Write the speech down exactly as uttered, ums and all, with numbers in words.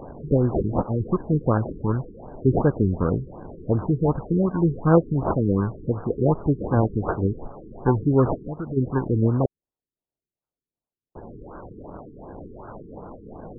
Daisy, our sister's question, is secondary, and she had hardly heard me say that he acted childishly when he was evidently in the